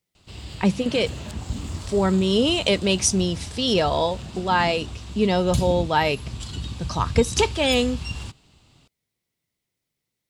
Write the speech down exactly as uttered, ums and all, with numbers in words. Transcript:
I think it for me, it makes me feel like, you know, the whole, like, the clock is ticking.